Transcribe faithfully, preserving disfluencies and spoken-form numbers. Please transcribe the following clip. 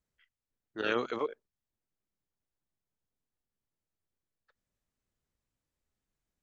Eu, eu vou-